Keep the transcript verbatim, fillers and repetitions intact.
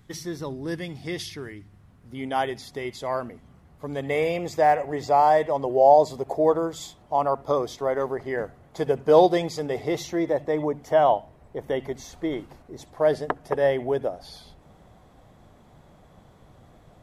This is a living history of the United States Army. From the names that reside on the walls of the quarters on our post right over here, to the buildings and the history that they would tell if they could speak, is present today with us.